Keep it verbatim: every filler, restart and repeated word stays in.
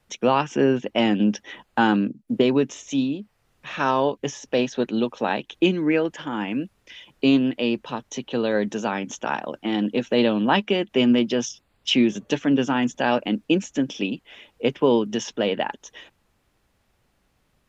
glasses, and um, they would see how a space would look like in real time in a particular design style. And if they don't like it, then they just choose a different design style, and instantly it will display that.